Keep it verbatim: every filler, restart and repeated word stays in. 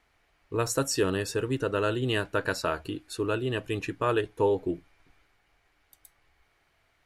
La stazione è servita dalla linea Takasaki sulla linea principale Tōhoku.